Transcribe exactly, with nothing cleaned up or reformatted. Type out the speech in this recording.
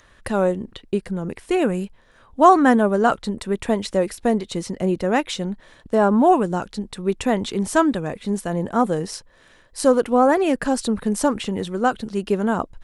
current economic theory, while men are reluctant to retrench their expenditures in any direction, they are more reluctant to retrench in some directions than in others, so that while any accustomed consumption is reluctantly given up,